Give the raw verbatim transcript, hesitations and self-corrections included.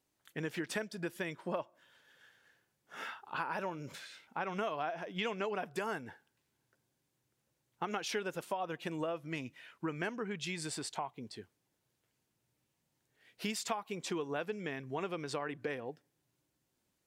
And if you're tempted to think, well, I don't, I don't know. I, you don't know what I've done. I'm not sure that the Father can love me. Remember who Jesus is talking to. He's talking to eleven men. One of them is already bailed.